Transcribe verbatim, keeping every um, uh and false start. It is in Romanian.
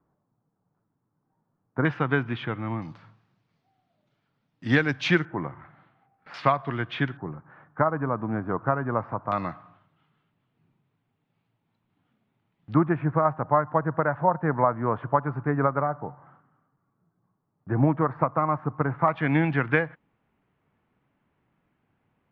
Trebuie să aveți discernământ. Ele circulă. Sfaturile circulă. Care de la Dumnezeu? Care de la Satana? Du-te și fă asta. Poate părea foarte evlavios și poate să fie de la dracu. De multe ori Satana se preface în înger de